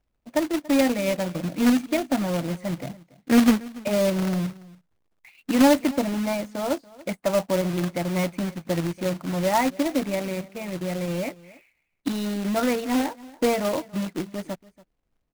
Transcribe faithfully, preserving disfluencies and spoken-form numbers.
tal vez voy a leer alguno, y ni siquiera tan adolescente. Uh-huh. Eh, y una vez que terminé esos, estaba por el internet sin supervisión, como de, ay, ¿qué debería leer? ¿Qué debería leer? Y no leí nada, pero mi juicio es